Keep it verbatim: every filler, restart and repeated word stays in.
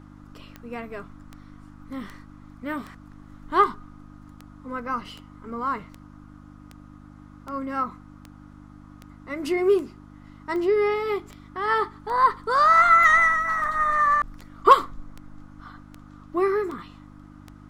Okay, we gotta go. No. No. Ah! Oh my gosh, I'm alive. Oh no. I'm dreaming. I'm dreaming. Ah! Ah! Ah! Oh! Where am I?